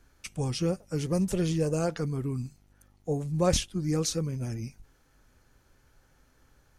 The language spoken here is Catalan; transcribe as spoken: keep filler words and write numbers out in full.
i la seva esposa es van traslladar a Camerun, on va estudiar al seminari.